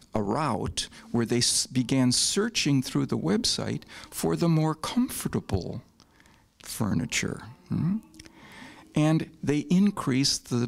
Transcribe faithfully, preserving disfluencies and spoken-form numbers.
a route where they s began searching through the website for the more comfortable furniture. Hmm? And they increased the